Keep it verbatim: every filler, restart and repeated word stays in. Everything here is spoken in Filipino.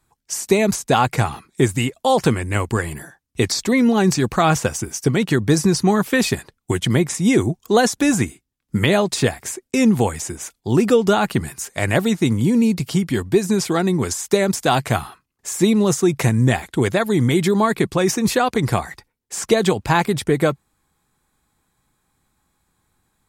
Stamps dot com is the ultimate no-brainer. It streamlines your processes to make your business more efficient, which makes you less busy. Mail checks, invoices, legal documents, and everything you need to keep your business running with Stamps dot com. Seamlessly connect with every major marketplace and shopping cart. Schedule package pickup.